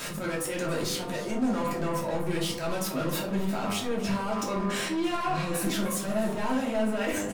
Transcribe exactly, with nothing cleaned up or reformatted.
voll erzählt, aber ich habe ja immer noch genau vor Augen, wie ich damals von meiner Familie verabschiedet habe und ja, das wird schon zweieinhalb Jahre her sein.